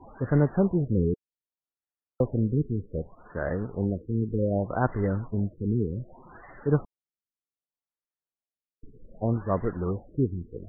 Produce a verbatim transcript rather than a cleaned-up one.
If an attempt is made to open dataset, say, in the field of Appia in Chenier, it and Robert Louis Stevenson.